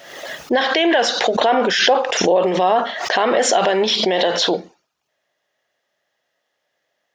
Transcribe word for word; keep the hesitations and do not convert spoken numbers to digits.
Nachdem das Programm gestoppt worden war, kam es aber nicht mehr dazu.